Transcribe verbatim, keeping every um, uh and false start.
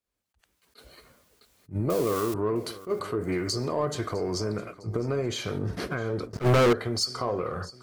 Miller wrote book reviews and articles in "The Nation" and "American Scholar".